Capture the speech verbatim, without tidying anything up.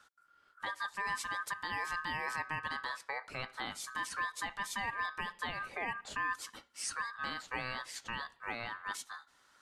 This week's episode will bring down here truth, sweet mystery, and strength, and